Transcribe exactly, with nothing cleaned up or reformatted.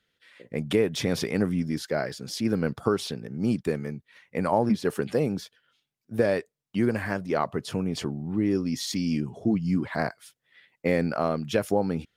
and get a chance to interview these guys and see them in person and meet them and, and all these different things, that you're going to have the opportunity to really see who you have. And um, Jeff Wellman,